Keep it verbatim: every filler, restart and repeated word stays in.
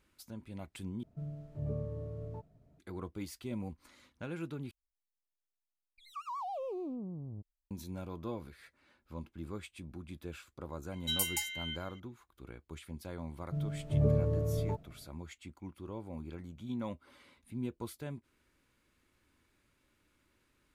wstępie na czynniki europejskiemu należy do nich międzynarodowych. Wątpliwości budzi też wprowadzanie nowych standardów, które poświęcają wartości, tradycje, tożsamości kulturową i religijną w imię postępu